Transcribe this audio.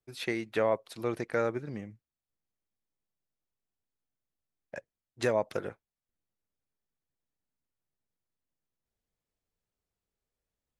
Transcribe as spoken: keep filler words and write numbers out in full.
Şey cevapçıları tekrar alabilir miyim? Cevapları.